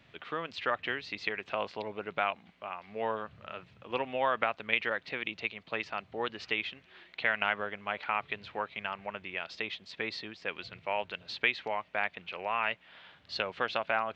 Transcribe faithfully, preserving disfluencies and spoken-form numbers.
the crew instructors. He's here to tell us a little bit about uh, more, of, a little more about the major activity taking place on board the station. Karen Nyberg and Mike Hopkins working on one of the uh, station spacesuits that was involved in a spacewalk back in July. So first off, Alex,